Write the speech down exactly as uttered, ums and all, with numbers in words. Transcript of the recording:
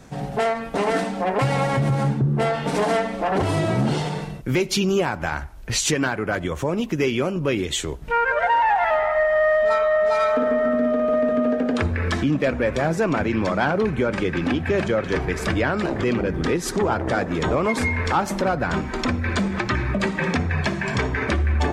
Veciniada, scenariu radiofonic de Ion Băieșu. Interpretează Marin Moraru, Gheorghe Dinică, George Cristian, Dem Rădulescu, Arcadie Donos, Astra Dan.